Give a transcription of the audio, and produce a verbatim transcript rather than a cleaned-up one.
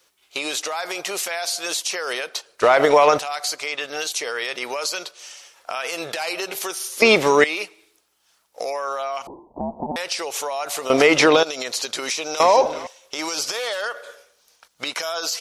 He was driving too fast in his chariot, driving while intoxicated in his chariot. He wasn't uh, indicted for thievery or uh, financial fraud from a major lending institution. No, he was there because